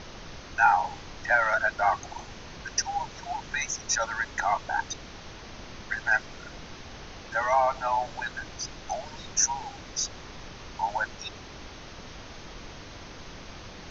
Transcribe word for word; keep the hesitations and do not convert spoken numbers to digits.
Now, Terra and Aqua, the two of you will face each other in combat. Remember, there are no winners, only truths. For when